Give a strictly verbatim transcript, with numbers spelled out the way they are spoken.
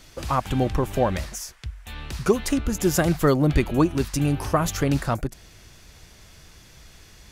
Optimal performance. GOAT Tape is designed for Olympic weightlifting and cross-training competitions.